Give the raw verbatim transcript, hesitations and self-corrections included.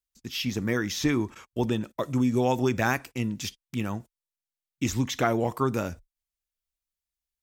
that she's a Mary Sue. Well, then do we go all the way back and just, you know, is Luke Skywalker the